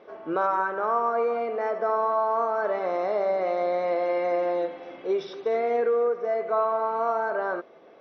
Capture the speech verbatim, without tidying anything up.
معنای نداره عشق روزگارم